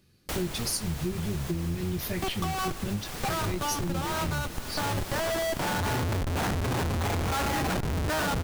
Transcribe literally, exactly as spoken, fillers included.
Purchase and view your manufacturing equipment rates in the beginning.